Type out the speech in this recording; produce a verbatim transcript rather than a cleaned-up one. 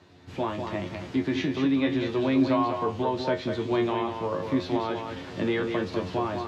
Flying tank. You can shoot the leading edges of the wings off or blow sections of wing off or a fuselage, and the airplane still flies.